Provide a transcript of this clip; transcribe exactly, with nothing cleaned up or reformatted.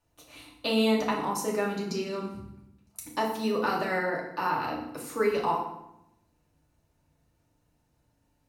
And I'm also going to do a few other uh, free